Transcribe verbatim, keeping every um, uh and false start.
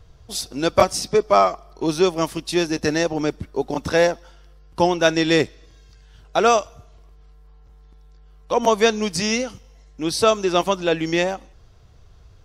Ne participez pas aux œuvres infructueuses des ténèbres, mais au contraire, condamnez-les. Alors, comme on vient de nous dire, nous sommes des enfants de la lumière.